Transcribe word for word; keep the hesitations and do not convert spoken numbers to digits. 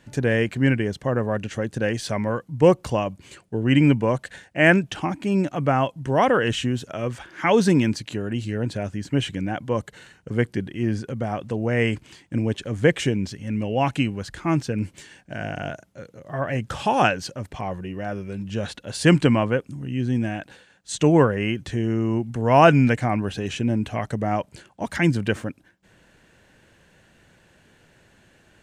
Today community as part of our Detroit Today Summer Book Club. We're reading the book and talking about broader issues of housing insecurity here in Southeast Michigan. That book, Evicted, is about the way in which evictions in Milwaukee, Wisconsin, uh, are a cause of poverty rather than just a symptom of it. We're using that story to broaden the conversation and talk about all kinds of different